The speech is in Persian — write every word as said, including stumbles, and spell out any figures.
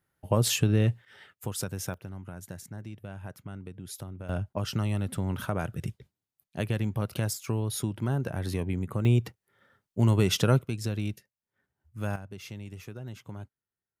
آغاز شده. فرصت ثبت نام را از دست ندید و حتما به دوستان و آشنایانتون خبر بدید. اگر این پادکست رو سودمند ارزیابی میکنید، اونو به اشتراک بگذارید و به شنیده شدنش کمک